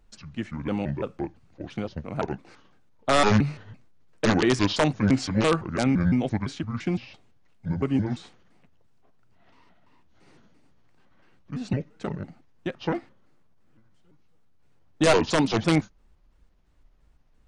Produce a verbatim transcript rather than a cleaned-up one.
to give you a demo, but unfortunately that's not going to happen. Um, anyways, there's something similar, again, in auto distributions. Nobody knows. This is not turning. Yeah, sorry? Yeah, some, something